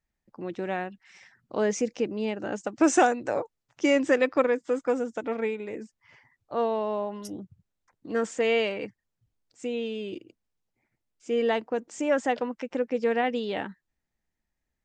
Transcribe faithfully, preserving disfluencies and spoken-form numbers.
como llorar o decir qué mierda está pasando, quién se le ocurre estas cosas tan horribles, o mm, no sé, si, si la encuentro, sí, o sea, como que creo que lloraría.